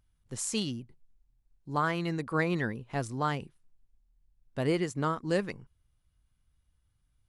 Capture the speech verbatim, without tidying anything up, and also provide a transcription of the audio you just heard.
The seed, lying in the granary, has life, but it is not living.